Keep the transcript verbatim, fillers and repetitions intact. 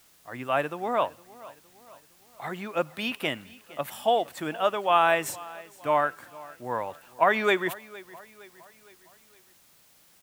Are you light of the world? Are you a beacon of hope to an otherwise dark world? Are you a